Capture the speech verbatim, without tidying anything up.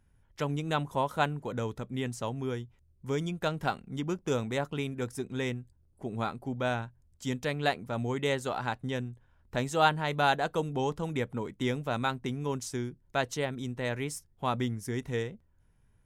Trong những năm khó khăn của đầu thập niên sáu mươi, với những căng thẳng như bức tường Berlin được dựng lên, khủng hoảng Cuba, chiến tranh lạnh và mối đe dọa hạt nhân, Thánh Gioan hai mươi ba đã công bố thông điệp nổi tiếng và mang tính ngôn sứ Pacem in terris, hòa bình dưới thế.